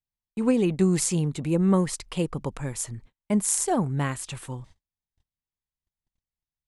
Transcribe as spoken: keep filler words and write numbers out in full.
You really do seem to be a most capable person, and so masterful.